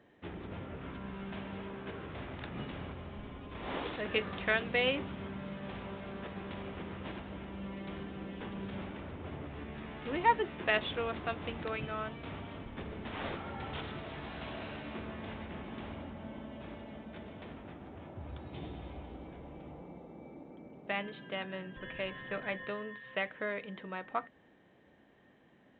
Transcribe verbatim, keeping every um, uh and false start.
So hit turn base. Do we have a special or something going on? Banish demons. Okay, so I don't sack her into my pocket.